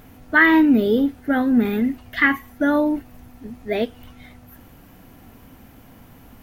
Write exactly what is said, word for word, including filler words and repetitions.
Viennese, Roman Catholic,